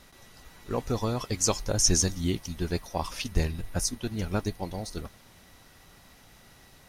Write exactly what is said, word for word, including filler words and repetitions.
L'empereur exhorta ses alliés qu'il devait croire fidèles à soutenir l'indépendance de leur pays.